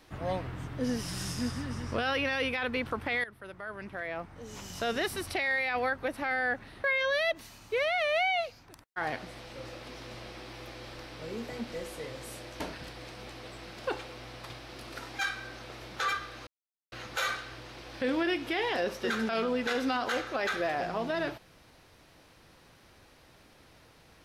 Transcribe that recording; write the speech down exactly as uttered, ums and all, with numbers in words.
Well, you know, you got to be prepared for the Bourbon Trail. So this is Terry. I work with her. Trail it! Yay! All right. What do you think this is? Who would have guessed? It totally does not look like that. Hold that up.